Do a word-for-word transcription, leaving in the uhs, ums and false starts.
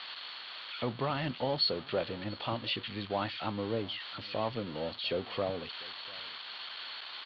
O'Brien also bred him in a partnership with his wife Anne Marie and father-in-law Joe Crowley.